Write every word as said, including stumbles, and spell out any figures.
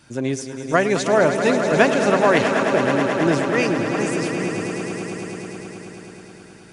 And he's writing a story of things, adventures that have already happened in, in this ring. What is this ring?